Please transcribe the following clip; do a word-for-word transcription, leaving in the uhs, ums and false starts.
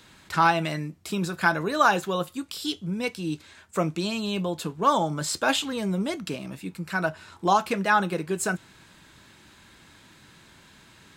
time, and teams have kind of realized, well, if you keep Mickey from being able to roam, especially in the mid game, if you can kind of lock him down and get a good sense